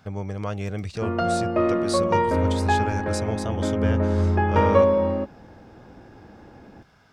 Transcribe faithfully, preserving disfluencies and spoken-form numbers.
nebo minimálně jeden bych chtěl pustit, aby se posluchači slyšeli takhle samou sám o sobě.